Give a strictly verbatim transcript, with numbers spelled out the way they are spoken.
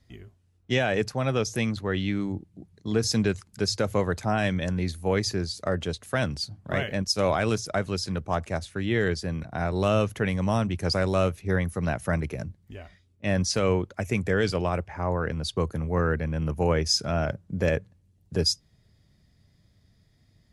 you. Yeah, it's one of those things where you listen to the stuff over time, and these voices are just friends, right? right. And so I listen, I've listened to podcasts for years, and I love turning them on because I love hearing from that friend again. Yeah. And so I think there is a lot of power in the spoken word and in the voice uh, that this